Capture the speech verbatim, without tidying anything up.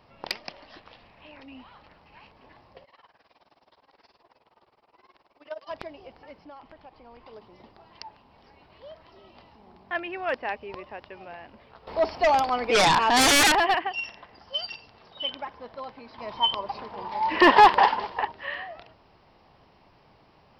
Hey, Ernie. We don't touch Ernie. It's, it's not for touching, only for licking. I mean, he won't attack you if you touch him, but... Well, still, I don't want to get yeah. him. Take her back to the Philippines, she's going to attack all the chickens.